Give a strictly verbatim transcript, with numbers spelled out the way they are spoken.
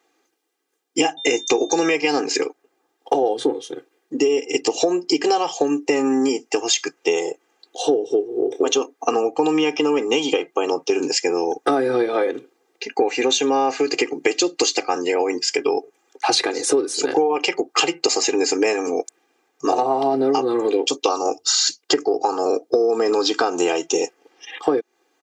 いや、えっと、お好み焼き屋なんですよ。ああ、そうなんですね。で、えっと、本、行くなら本店に行ってほしくて、ほうほうほうほう。まあ、ちょ、あの、お好み焼きの上にネギがいっぱい乗ってるんですけど、はいはいはい。結構、広島風って結構べちょっとした感じが多いんですけど、確かにそうですね。そこは結構カリッとさせるんですよ、麺を。まあ、ああ、なるほどなるほど。ちょっとあの、結構あの、多めの時間で焼いて、はい。